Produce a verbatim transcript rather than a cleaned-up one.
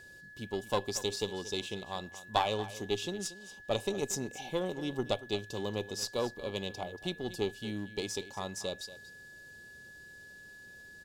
people focus their civilization on vile traditions, but I think it's inherently reductive to limit the scope of an entire people to a few basic concepts